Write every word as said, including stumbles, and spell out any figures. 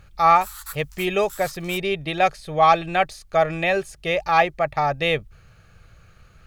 आ Happilo Kashmiri deluxe walnuts kernels के आइ पठा देब।